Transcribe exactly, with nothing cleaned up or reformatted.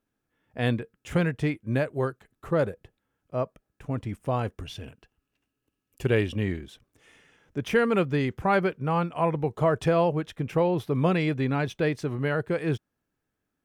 And Trinity Network Credit, up twenty-five percent. Today's news. The chairman of the private non-auditable cartel, which controls the money of the United States of America, is